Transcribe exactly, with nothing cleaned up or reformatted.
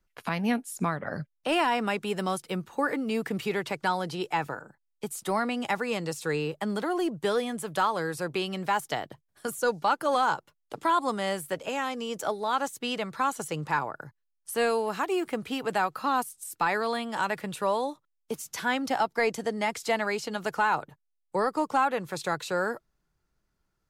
Finance smarter. A I might be the most important new computer technology ever. It's storming every industry, and literally billions of dollars are being invested. So buckle up. The problem is that A I needs a lot of speed and processing power. So how do you compete without costs spiraling out of control? It's time to upgrade to the next generation of the cloud. Oracle Cloud Infrastructure,